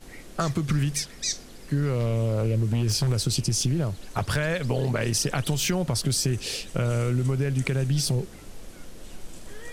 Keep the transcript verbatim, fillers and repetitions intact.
un peu plus vite que euh, la mobilisation de la société civile. Après, bon, bah, c'est attention parce que c'est euh, le modèle du cannabis. On,